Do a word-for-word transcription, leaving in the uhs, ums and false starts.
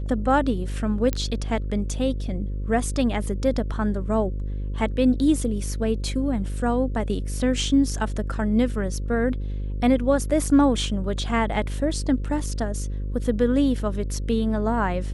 The body from which it had been taken, resting as it did upon the rope, had been easily swayed to and fro by the exertions of the carnivorous bird, and it was this motion which had at first impressed us with the belief of its being alive.